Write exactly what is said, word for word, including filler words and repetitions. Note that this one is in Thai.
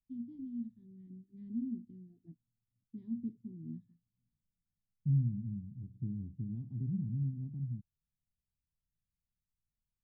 มีแค่นี้นะคะงานงานที่หนูเจอแบบในออฟฟิศของหนูนะคะอืมอืมโอเคโอเคแล้วเอาเดี๋ยวพี่ถามนิดนึงแล้วปัญหา